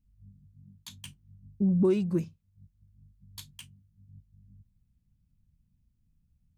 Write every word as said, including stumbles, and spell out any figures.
ụgbọ igwe